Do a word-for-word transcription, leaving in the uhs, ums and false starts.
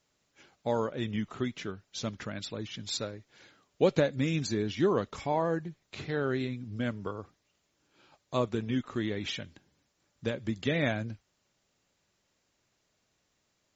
or a new creature, some translations say. What that means is you're a card-carrying member of the new creation that began